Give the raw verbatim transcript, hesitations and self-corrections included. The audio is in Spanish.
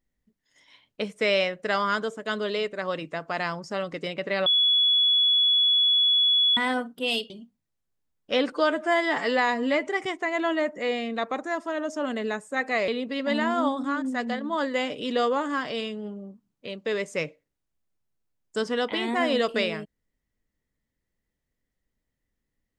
Este, trabajando, sacando letras ahorita para un salón que tiene que entregar. Ah, ok. Él corta la- las letras que están en, los let- en la parte de afuera de los salones, las saca él, imprime la hoja, saca el Ah, molde y lo baja en, en P V C. Entonces lo pintan ah, y lo pegan. ok.